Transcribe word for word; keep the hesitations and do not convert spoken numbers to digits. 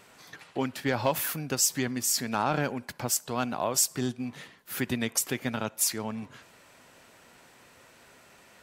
Und wir hoffen, dass wir Missionare und Pastoren ausbilden für die nächste Generation.